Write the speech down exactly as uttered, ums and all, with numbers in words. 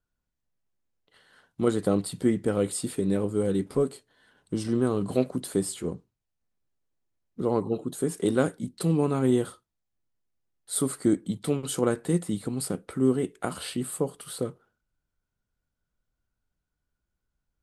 Moi, j'étais un petit peu hyperactif et nerveux à l'époque. Je lui mets un grand coup de fesse, tu vois. Genre un grand coup de fesse. Et là, il tombe en arrière. Sauf que il tombe sur la tête et il commence à pleurer archi fort, tout ça.